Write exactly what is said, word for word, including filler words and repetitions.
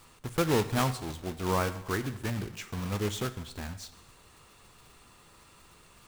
The federal councils will derive great advantage from another circumstance.